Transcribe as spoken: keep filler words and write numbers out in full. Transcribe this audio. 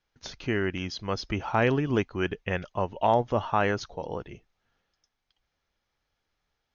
securities must be highly liquid and of the highest quality.